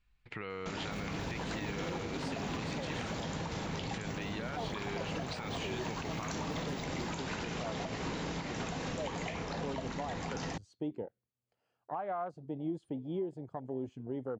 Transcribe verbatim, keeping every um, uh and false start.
Euh, j'ai un invité qui est euh, séropositif, qui a le V I H, et je trouve que c'est un sujet dont on parle. Speaker. I Rs have been used for years in convolution reverb